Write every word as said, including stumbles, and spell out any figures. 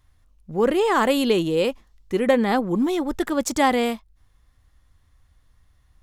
ஒரே அறையிலேயே திருடன உண்மைய ஒத்துக்க வச்சுட்டாரே!